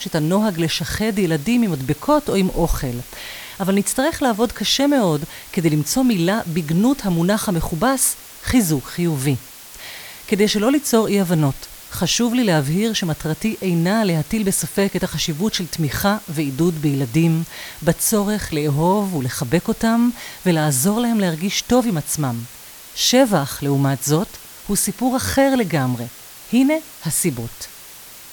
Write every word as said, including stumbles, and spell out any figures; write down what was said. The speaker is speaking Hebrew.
יש את הנוהג לשחד ילדים עם מדבקות או עם אוכל. אבל נצטרך לעבוד קשה מאוד כדי למצוא מילה בגנות המונח המכובס חיזוק חיובי. כדי שלא ליצור אי הבנות, חשוב לי להבהיר שמטרתי אינה להטיל בספק את החשיבות של תמיכה ועידוד בילדים, בצורך לאהוב ולחבק אותם ולעזור להם להרגיש טוב עם עצמם. שבח, לעומת זאת, הוא סיפור אחר לגמרי. הנה הסיבות.